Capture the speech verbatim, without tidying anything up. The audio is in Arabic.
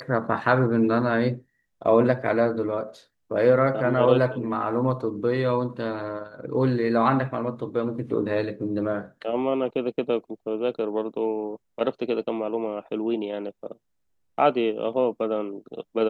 فحابب إن أنا إيه أقول لك عليها دلوقتي. فإيه رأيك طب أنا يا أقول ريت لك والله. معلومة طبية وأنت قول لي لو عندك معلومات طبية ممكن تقولها لي من دماغك. أما أنا كده كده كنت بذاكر برضو، عرفت كده كم معلومة حلوين يعني، فعادي أهو بدل بدل